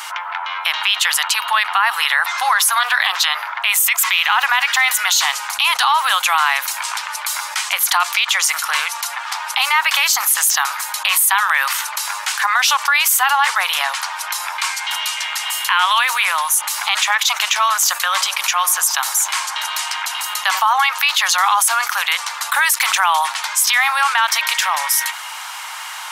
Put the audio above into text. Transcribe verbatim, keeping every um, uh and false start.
It features a two point five liter four-cylinder engine, a six-speed automatic transmission, and all-wheel drive. Its top features include a navigation system, a sunroof, commercial-free satellite radio, alloy wheels, and traction control and stability control systems. The following features are also included: cruise control, steering wheel mounted controls,